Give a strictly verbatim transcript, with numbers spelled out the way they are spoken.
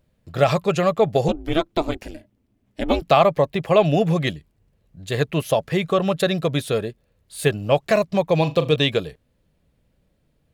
ଗ୍ରାହକ ଜଣକ ବହୁତ ବିରକ୍ତ ହୋଇଥିଲେ, ଏବଂ ତା'ର ପ୍ରତିଫଳ ମୁଁ ଭୋଗିଲି, ଯେହେତୁ ସଫେଇ କର୍ମଚାରୀଙ୍କ ବିଷୟରେ ସେ ନକାରାତ୍ମକ ମନ୍ତବ୍ୟ ଦେଇଗଲେ।